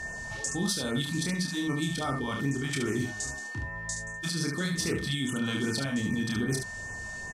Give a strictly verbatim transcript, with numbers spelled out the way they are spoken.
Also, you can change the name of each artboard individually. This is a great tip to use when Lego designing in Adobe Illustrator.